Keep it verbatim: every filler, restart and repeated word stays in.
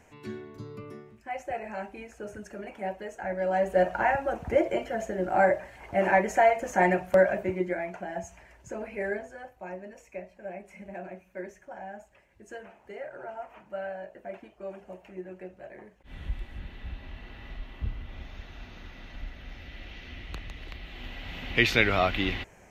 Hi Snyder Hockey. So since coming to campus, I realized that I am a bit interested in art, and I decided to sign up for a figure drawing class. So here is a five minute sketch that I did at my first class. It's a bit rough, but if I keep going, hopefully they'll get better. Hey Snyder Hockey.